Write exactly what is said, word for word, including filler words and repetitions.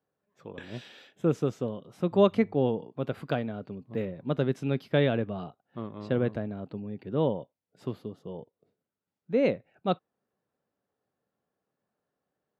そうだね。そうそうそう。そこは結構また深いなと思って、うん、また別の機会あれば調べたいなと思うけど、うんうんうん、そうそうそう。で、まあ